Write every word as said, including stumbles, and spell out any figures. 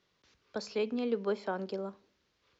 последняя любовь ангела